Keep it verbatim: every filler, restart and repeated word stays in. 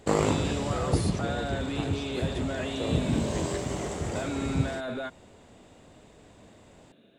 وأصحابه أجمعين. أما بعد